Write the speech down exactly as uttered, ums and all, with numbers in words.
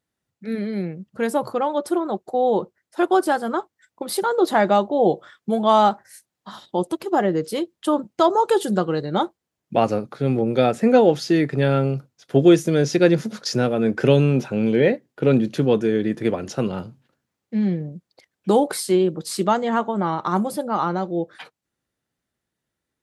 음음. 그래서 그런 거 틀어 놓고 설거지하잖아? 그럼 시간도 잘 가고 뭔가 아 어떻게 말해야 되지? 좀 떠먹여 준다 그래야 되나? 맞아. 그럼 뭔가 생각 없이 그냥 보고 있으면 시간이 훅훅 지나가는 그런 장르의 그런 유튜버들이 되게 많잖아. 음. 너 혹시 뭐 집안일 하거나 아무 생각 안 하고